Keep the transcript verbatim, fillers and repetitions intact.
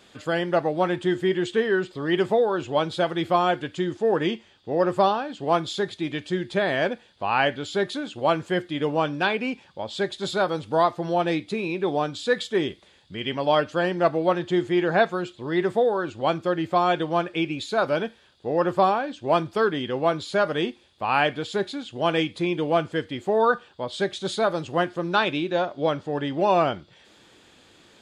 Framed upper one and two feeder steers, three to fours, one seventy-five to two forty. Four to fives, one sixty to two ten. Five to sixes, one fifty to one ninety, while six to sevens brought from one eighteen to one sixty. Medium and large frame number one and two feeder heifers, three to fours, one thirty-five to one eighty-seven. Four to fives, one thirty to one seventy. Five to sixes, one eighteen to one fifty-four, while six to sevens went from ninety to one forty-one.